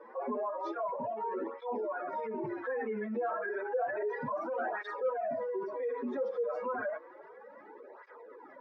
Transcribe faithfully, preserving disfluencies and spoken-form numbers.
меня